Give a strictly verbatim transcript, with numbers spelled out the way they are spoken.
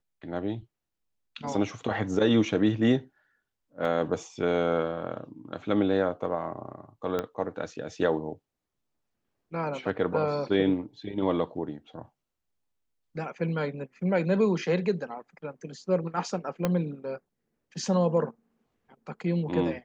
أجنبي. بس أنا اه شفت واحد زيه وشبيه ليه. آه بس آه الأفلام اللي هي تبع قارة قارة آسيا، آسيوي هو. لا لا مش لا فاكر بقى ده فيلم. الصين صيني ولا كوري بصراحة. لا فيلم اجنبي، فيلم اجنبي وشهير جدا على فكره. انترستيلر من احسن افلام ال- في السينما بره، يعني تقييمه كده امم يعني.